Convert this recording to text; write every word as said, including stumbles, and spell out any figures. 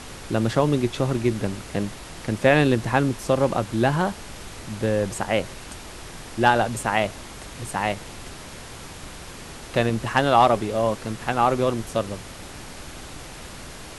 لما شاومينج اتشهر جدا كان كان فعلا الامتحان متسرب قبلها ب... بساعات. لا لا بساعات بساعات كان امتحان العربي اه كان امتحان العربي هو اللي متسرب.